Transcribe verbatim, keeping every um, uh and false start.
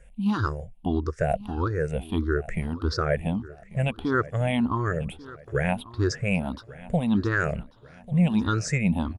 Yeah, old the fat boy, as a figure appeared beside him, and a pair of iron arms grasped his hands, pulling him down, nearly unseating him.